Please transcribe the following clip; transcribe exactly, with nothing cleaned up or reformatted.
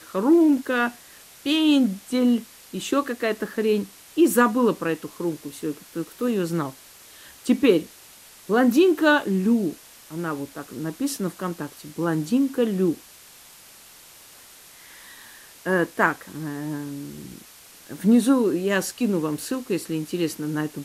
хрумка, пендель, еще какая-то хрень. И забыла про эту хрумку. Все, кто, кто ее знал. Теперь, блондинка Лю. Она вот так написана ВКонтакте. Блондинка Лю. Э, так, э, внизу я скину вам ссылку, если интересно, на эту